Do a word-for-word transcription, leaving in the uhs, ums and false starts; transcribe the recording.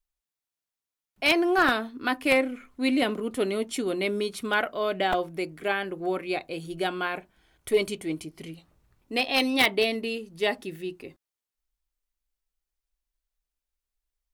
En ng'a ma Ker William Ruto ne ochiwo ne mich mar Order of the Grand Warrior e higa mar twenty twenty-three? Ne en nyadendi Jackie Vike.